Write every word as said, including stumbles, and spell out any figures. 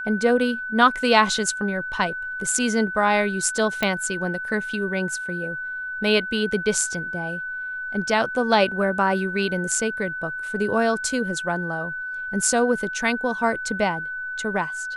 And Dodie, knock the ashes from your pipe, the seasoned briar you still fancy when the curfew rings for you. May it be the distant day. And doubt the light whereby you read in the sacred book, for the oil too has run low. And so with a tranquil heart to bed, to rest.